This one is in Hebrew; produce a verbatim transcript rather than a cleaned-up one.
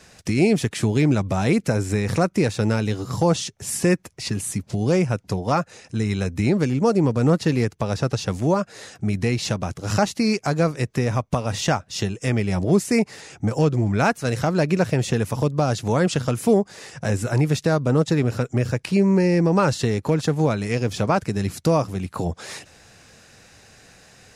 שקשורים לבית, אז החלטתי השנה לרכוש סט של סיפורי התורה לילדים, וללמוד עם הבנות שלי את פרשת השבוע מדי שבת. רכשתי אגב את הפרשה של אמילי אמרוסי, מאוד מומלץ, ואני חייב להגיד לכם שלפחות בשבועיים שחלפו, אז אני ושתי הבנות שלי מחכים ממש כל שבוע לערב שבת כדי לפתוח ולקרוא.